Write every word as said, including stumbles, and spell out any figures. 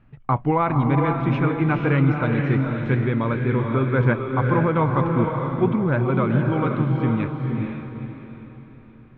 A polární medvěd přišel i na terénní stanici. Před dvěma lety rozbil dveře a prohledal chatku. Podruhé hledal jídlo letos v zimě.